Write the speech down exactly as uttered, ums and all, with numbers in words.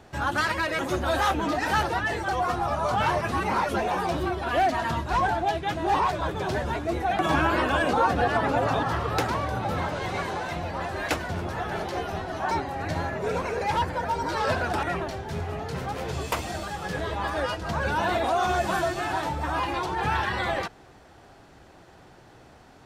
Aadhaar card